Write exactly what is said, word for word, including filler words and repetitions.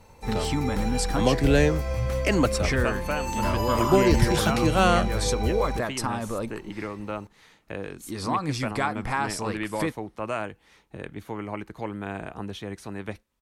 אמרתי להם, אין מצב. בואו נתחיל חקירה. As long as you've gotten past like vi får väl ha lite koll med Anders Eriksson i veckan